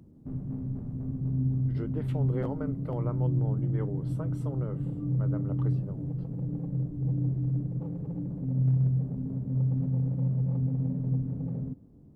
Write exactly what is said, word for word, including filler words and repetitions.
Je défendrai en même temps l'amendement numéro cinq cent neuf, Madame la Présidente.